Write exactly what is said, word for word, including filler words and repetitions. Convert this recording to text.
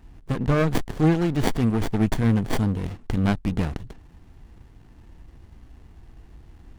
That dogs clearly distinguish the return of Sunday cannot be doubted.